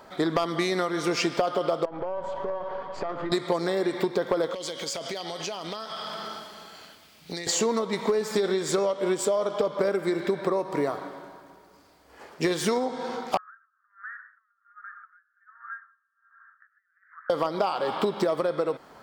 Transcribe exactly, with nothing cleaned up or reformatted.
il bambino risuscitato da Don Bosco, San Filippo Neri, tutte quelle cose che sappiamo già, ma nessuno di questi è risorto per virtù propria. Gesù aveva andare, tutti avrebbero